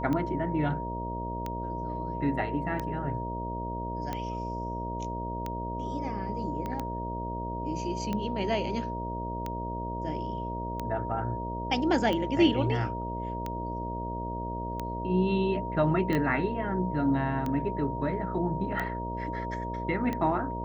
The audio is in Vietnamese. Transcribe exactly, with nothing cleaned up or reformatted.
Cảm ơn chị rất nhiều. Được rồi. Từ giấy thì sao chị ơi? Giấy nghĩ là gì ấy đó. Thì suy nghĩ mấy giây đã nhá. Giấy. Dạ vâng. Này nhưng mà giấy là cái giấy gì luôn ý? Thì thường mấy từ lấy thường uh, mấy cái từ cuối là không có nghĩa. Thế mới khó.